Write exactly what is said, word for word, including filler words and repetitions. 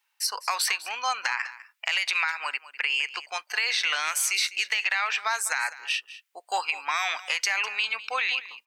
ao segundo andar. Ela é de mármore preto com três lances e degraus vazados. O corrimão é de alumínio polido.